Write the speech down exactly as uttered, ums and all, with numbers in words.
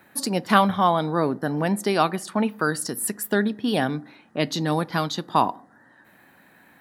Hosting a town hall on Rhodes on Wednesday, August twenty-first at six thirty p m at Genoa Township Hall.